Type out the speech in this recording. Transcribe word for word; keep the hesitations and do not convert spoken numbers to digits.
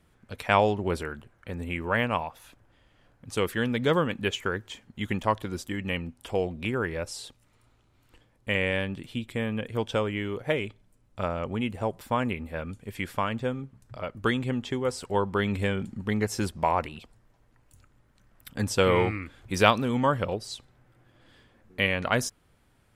a cowled wizard, and then he ran off. And so if you're in the government district, you can talk to this dude named Tolgirius, and he can, he'll tell you, hey, uh, we need help finding him. If you find him, uh, bring him to us, or bring him, bring us his body. And so mm. he's out in the Umar Hills, and I